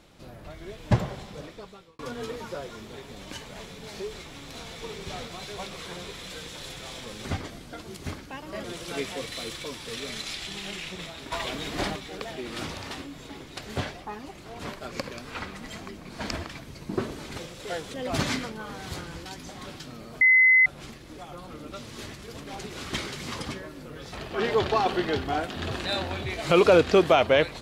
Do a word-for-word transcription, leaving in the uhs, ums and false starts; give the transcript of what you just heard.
Well, you got Butterfingers, man. Now look at the tote bag, babe.